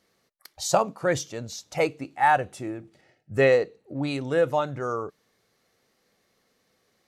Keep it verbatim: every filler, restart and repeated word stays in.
some Christians take the attitude that we live under